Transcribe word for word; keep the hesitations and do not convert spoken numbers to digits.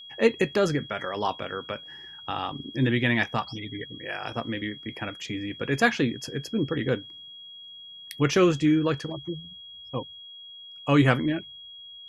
It it does get better, a lot better, but um, in the beginning I thought maybe yeah I thought maybe it'd be kind of cheesy, but it's actually it's it's been pretty good. What shows do you like to watch? Oh oh, you haven't yet?